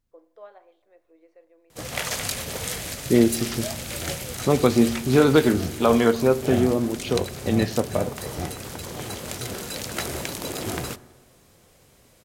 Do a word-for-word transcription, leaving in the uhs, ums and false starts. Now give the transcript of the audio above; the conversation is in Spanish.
con toda la gente me fluye ser yo misma. Sí, sí, sí. No, pues sí, yo desde que la universidad te ayuda mucho en esta parte.